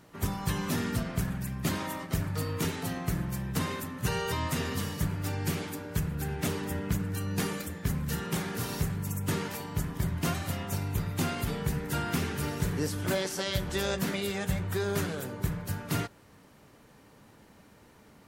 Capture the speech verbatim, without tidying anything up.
This place ain't doing me any good.